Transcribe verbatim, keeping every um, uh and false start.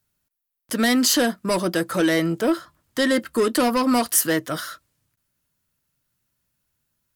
Die Menschen machen den Kalender, der lebt gut, aber macht's Wetter.